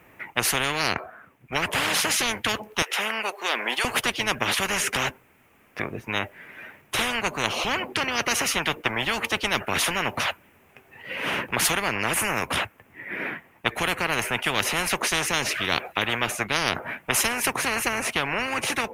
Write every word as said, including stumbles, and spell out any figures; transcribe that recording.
それは、私たちにとって天国は魅力的な場所ですかっていうですね。天国は本当に私たちにとって魅力的な場所なのか。まあ、それはなぜなのか。これからですね、今日は宣則生産式がありますが、宣則生産式はもう一度